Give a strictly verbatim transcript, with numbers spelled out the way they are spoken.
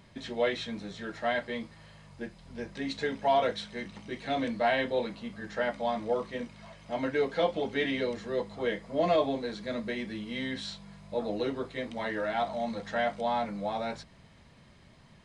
situations as you're trapping, that, that these two products could become invaluable and keep your trap line working. I'm going to do a couple of videos real quick. One of them is going to be the use of a lubricant while you're out on the trap line and why that's